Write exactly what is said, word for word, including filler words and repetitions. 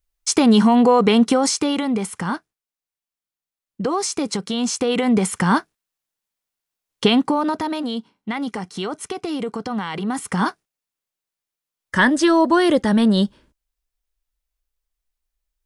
して日本語を勉強しているんですか？どうして貯金しているんですか？健康のために何か気をつけていることがありますか？漢字を覚えるために